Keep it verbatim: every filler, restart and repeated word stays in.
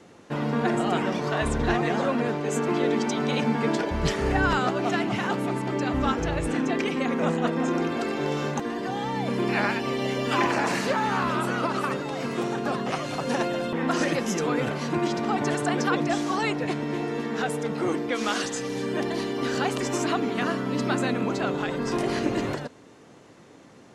Weißt du noch, als kleiner Junge bist du hier durch die Gegend getobt. Ja, und dein herzensguter Vater ist hinter dir hergerannt. Ach, jetzt heul nicht. Heute ist ein Tag der Freude. Hast du gut gemacht. Reiß dich zusammen, ja? Nicht mal seine Mutter weint.